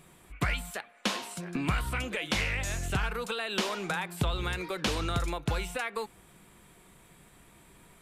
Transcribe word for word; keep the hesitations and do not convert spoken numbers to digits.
पैसा मसँग ये शाहरुखलाई लोन ब्याग सलमानको डोनरमा पैसाको